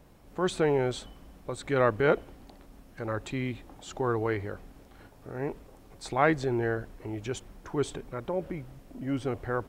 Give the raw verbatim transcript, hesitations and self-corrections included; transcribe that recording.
First thing is, let's get our bit and our T squared away here. All right, it slides in there and you just twist it. Now don't be using a pair of